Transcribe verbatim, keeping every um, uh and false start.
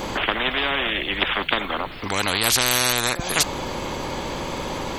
familia y, y disfrutando, ¿no? Bueno, ya se...